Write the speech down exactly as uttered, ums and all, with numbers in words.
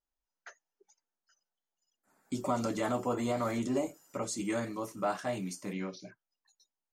y cuando ya no podían oírle, prosiguió en voz baja y misteriosa: